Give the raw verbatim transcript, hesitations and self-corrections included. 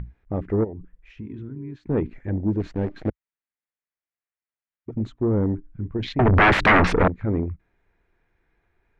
After all, she is only a snake, and with a snake, snake and squirm and proceed by stealth and cunning.